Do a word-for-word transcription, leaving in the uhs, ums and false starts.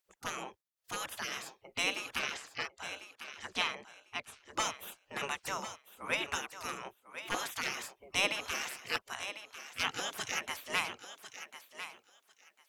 boom forward slash daily dash apple. Again, it's books number two read book boom forward slash daily dash apple. You're also at this link.